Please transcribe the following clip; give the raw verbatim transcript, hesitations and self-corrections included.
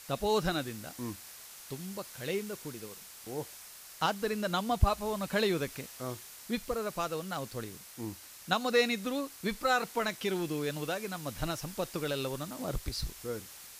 ತಪೋಧನದಿಂದ ತುಂಬ ಕಳೆಯಿಂದ ಕೂಡಿದವರು. ಆದ್ದರಿಂದ ನಮ್ಮ ಪಾಪವನ್ನು ಕಳೆಯುವುದಕ್ಕೆ ವಿಪ್ರದ ಪಾದವನ್ನು ನಾವು ತೊಳೆಯುವುದು, ನಮ್ಮದೇನಿದ್ರೂ ವಿಪ್ರಾರ್ಪಣಕ್ಕಿರುವುದು ಎನ್ನುವುದಾಗಿ ನಮ್ಮ ಧನ ಸಂಪತ್ತುಗಳೆಲ್ಲವನ್ನು ನಾವು ಅರ್ಪಿಸುವುದು.